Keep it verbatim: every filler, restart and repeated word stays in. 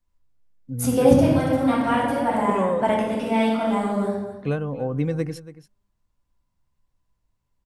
Si Mm, querés te cuento una parte para, pero, para que te quede ahí con la duda. claro, o dime de qué se...